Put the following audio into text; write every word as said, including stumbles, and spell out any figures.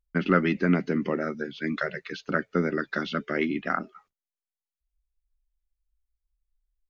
Només l'habiten a temporades, encara que es tracta de la casa pairal.